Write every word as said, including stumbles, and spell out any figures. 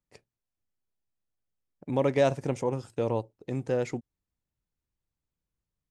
المره الجايه على فكره مش هقول لك اختيارات، انت شوف.